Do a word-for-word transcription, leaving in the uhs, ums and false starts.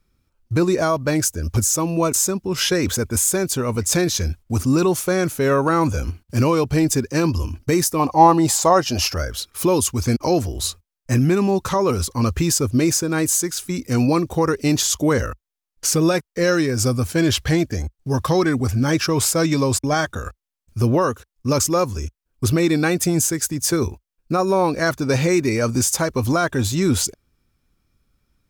Billy Al Bankston put somewhat simple shapes at the center of attention with little fanfare around them. An oil-painted emblem based on Army sergeant stripes floats within ovals, and minimal colors on a piece of masonite six feet and one quarter inch square. Select areas of the finished painting were coated with nitrocellulose lacquer. The work, Lux Lovely, was made in nineteen sixty-two, not long after the heyday of this type of lacquer's use.